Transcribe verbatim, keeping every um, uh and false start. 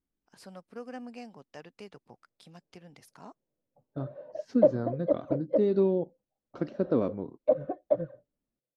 そのプログラム言語ってある程度こう決まってるんですか？あ、そうですね。なんかある程度書き方はもう